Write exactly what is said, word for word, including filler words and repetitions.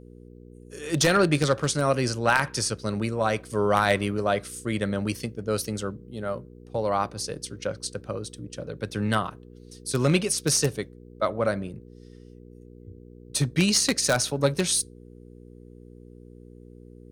generally because our personalities lack discipline, we like variety, we like freedom, and we think that those things are, you know, polar opposites or juxtaposed to each other, but they're not. So let me get specific about what I mean. To be successful, like there's